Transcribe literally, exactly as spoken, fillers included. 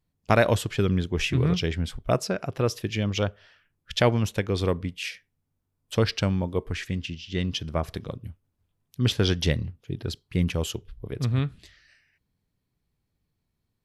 parę osób się do mnie zgłosiło, mhm. zaczęliśmy współpracę, a teraz stwierdziłem, że chciałbym z tego zrobić coś, czemu mogę poświęcić dzień czy dwa w tygodniu. Myślę, że dzień, czyli to jest pięć osób, powiedzmy. Mhm.